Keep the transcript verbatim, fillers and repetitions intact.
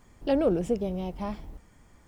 แล้วหนูรู้สึกยังไงคะ